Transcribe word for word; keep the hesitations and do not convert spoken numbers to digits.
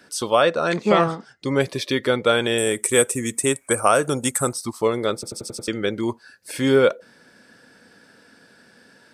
zu weit einfach. Ja. Du möchtest dir gern deine Kreativität behalten und die kannst du voll und ganz eben, wenn du für